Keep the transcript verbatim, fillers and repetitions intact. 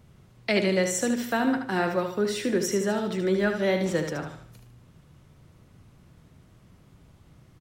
Elle est la seule femme à avoir reçu le César du meilleur réalisateur.